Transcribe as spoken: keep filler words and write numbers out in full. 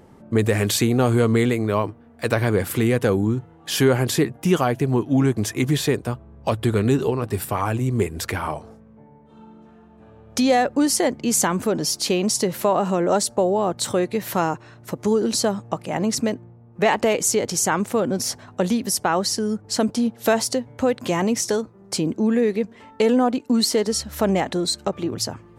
Men da han senere hører meldingen om, at der kan være flere derude, søger han selv direkte mod ulykkens epicenter og dykker ned under det farlige menneskehav. De er udsendt i samfundets tjeneste for at holde os borgere trygge fra forbrydelser og gerningsmænd. Hver dag ser de samfundets og livets bagside som de første på et gerningssted til en ulykke, eller når de udsættes for nærdødsoplevelser.